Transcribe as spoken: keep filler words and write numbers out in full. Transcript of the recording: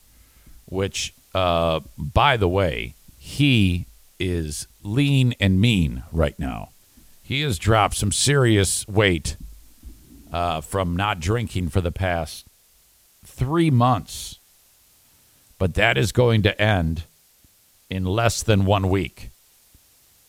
which, uh, by the way, he is lean and mean right now. He has dropped some serious weight uh, from not drinking for the past three months. But that is going to end in less than one week.